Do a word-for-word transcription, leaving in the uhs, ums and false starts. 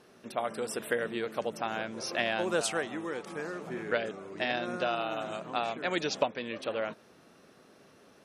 And talked to us at Fairview a couple times. And, oh, that's uh, right. You were at Fairview. Right. Yeah. And uh, um, sure. and we just bump into each other on